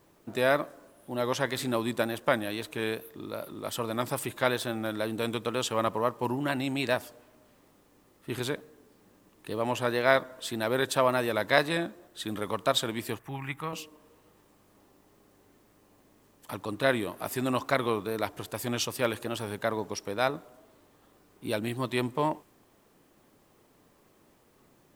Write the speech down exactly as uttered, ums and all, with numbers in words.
Una cosa que es inaudita en España, y es que la, las ordenanzas fiscales en el Ayuntamiento de Toledo se van a aprobar por unanimidad. Fíjese que vamos a llegar sin haber echado a nadie a la calle, sin recortar servicios públicos. Al contrario, haciéndonos cargo de las prestaciones sociales que no se hace cargo Cospedal y al mismo tiempo